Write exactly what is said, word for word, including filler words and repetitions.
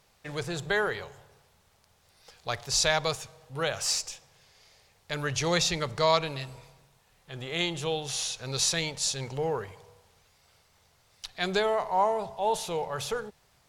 with his burial, like the Sabbath rest and rejoicing of God and, and the angels and the saints in glory. And there are also are certain